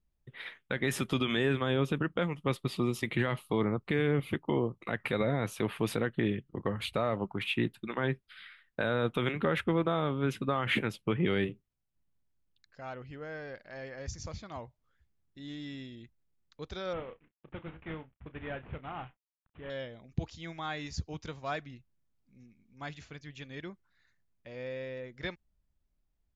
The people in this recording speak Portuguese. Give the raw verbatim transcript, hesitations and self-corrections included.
Será que é isso tudo mesmo? Aí eu sempre pergunto para as pessoas assim que já foram, né? Porque eu fico naquela, ah, se eu for, será que eu gostar, vou curtir e tudo mais. É, eu tô vendo que eu acho que eu vou dar, ver se eu dou uma chance pro Rio aí. Cara, o Rio é, é, é sensacional. E outra, outra coisa que eu poderia adicionar, que é um pouquinho mais outra vibe, hum, mais diferente do Rio de Janeiro, é Gramado.